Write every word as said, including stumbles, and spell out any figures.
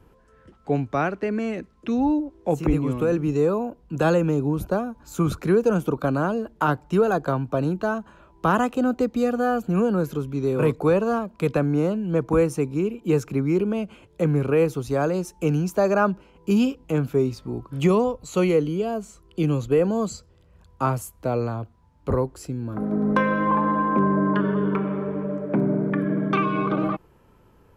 Compárteme tu opinión. Si te gustó el video, dale me gusta, suscríbete a nuestro canal, activa la campanita para que no te pierdas ninguno de nuestros videos. Recuerda que también me puedes seguir y escribirme en mis redes sociales, en Instagram y en Facebook. Yo soy Elías y nos vemos hasta la próxima.